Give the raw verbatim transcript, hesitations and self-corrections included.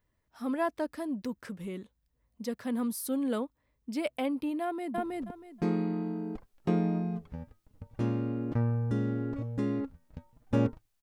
हमरा तखन दुख भेल जखन हम सुनलहुँ जे एंटीनामे